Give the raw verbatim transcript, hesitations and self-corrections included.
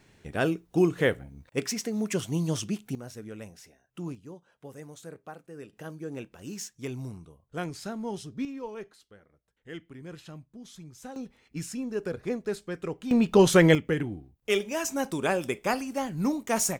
General Coolhaven. Existen muchos niños víctimas de violencia. Tú y yo podemos ser parte del cambio en el país y el mundo. Lanzamos BioExpert, el primer shampoo sin sal y sin detergentes petroquímicos en el Perú. El gas natural de Cálida nunca se acaba.